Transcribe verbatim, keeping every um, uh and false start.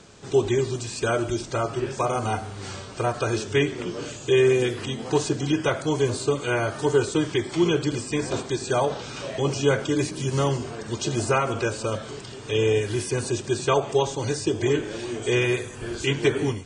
Poder Judiciário do Estado do Paraná. Trata a respeito é, que possibilita a convenção, é, conversão em pecúnia de licença especial, onde aqueles que não utilizaram dessa é, licença especial possam receber é, em pecúnia.